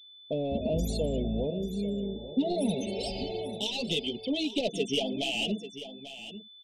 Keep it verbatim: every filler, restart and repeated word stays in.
Uh, I'm sorry, what are you? Hmm. I'll give you three guesses, young man.